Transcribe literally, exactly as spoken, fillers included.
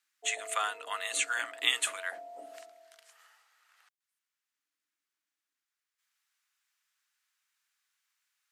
which you can find on Instagram and Twitter.